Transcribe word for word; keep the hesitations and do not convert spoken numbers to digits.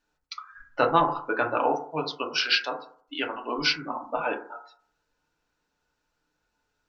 Danach begann der Aufbau als römische Stadt, die ihren römischen Namen behalten hat.